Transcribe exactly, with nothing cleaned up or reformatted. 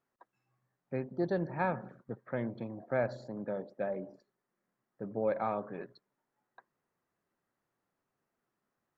They didn't have the printing press in those days, the boy argued.